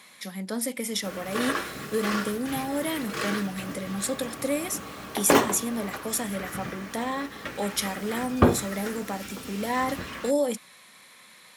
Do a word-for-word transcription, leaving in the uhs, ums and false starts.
Entonces, qué sé yo, por ahí durante una hora nos ponemos entre nosotros tres, quizás haciendo las cosas de la facultad o charlando sobre algo particular o